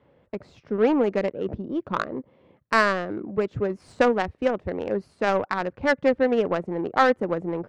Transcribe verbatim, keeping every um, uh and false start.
extremely good at A P Econ, um, which was so left field for me. It was so out of character for me. It wasn't in the arts. It wasn't in